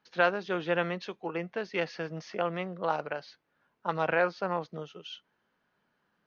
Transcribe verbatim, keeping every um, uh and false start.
Balustrades lleugerament suculentes i essencialment glabres, amb arrels en els nusos.